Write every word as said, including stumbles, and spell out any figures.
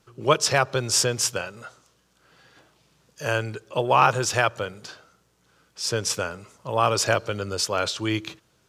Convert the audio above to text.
What's happened since then? And a lot has happened since then. A lot has happened in this last week.